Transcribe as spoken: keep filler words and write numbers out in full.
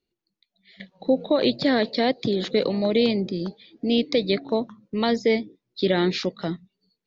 kuko icyaha cyatijwe umurindi n itegeko maze kiranshuka